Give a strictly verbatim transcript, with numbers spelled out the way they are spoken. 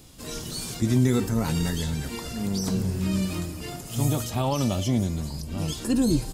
비린내 같은 걸 안 나게 하는 역할. 음. 정작 장어는 나중에 넣는 거구나. 끓으면.